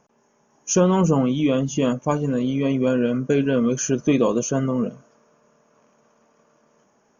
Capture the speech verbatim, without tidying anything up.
山东省沂源县发现的沂源猿人被认为是最早的山东人。